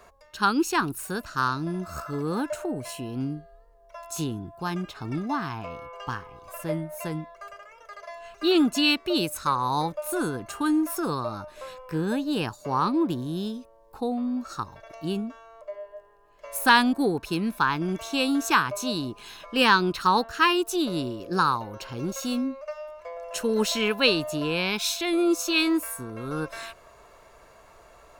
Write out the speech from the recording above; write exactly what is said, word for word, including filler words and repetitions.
丞相祠堂何处寻？锦官城外柏森森。映阶碧草自春色，隔叶黄鹂空好音。三顾频繁天下计，两朝开济老臣心。出师未捷身先死，